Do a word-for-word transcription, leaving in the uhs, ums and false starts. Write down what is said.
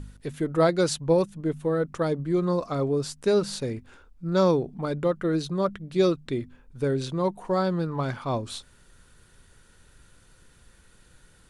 If you drag us both before a tribunal, I will still say, 'No, my daughter is not guilty. There is no crime in my house.'